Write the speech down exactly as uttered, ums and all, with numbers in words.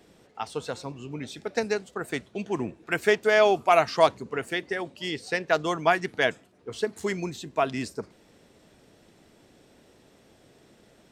a Associação dos Municípios, atendendo os prefeitos, um por um. O prefeito é o para-choque, o prefeito é o que sente a dor mais de perto. Eu sempre fui municipalista.